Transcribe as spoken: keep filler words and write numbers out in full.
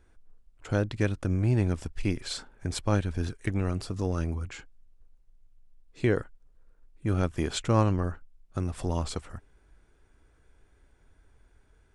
tried to get at the meaning of the piece in spite of his ignorance of the language. Here, you have the astronomer and the philosopher.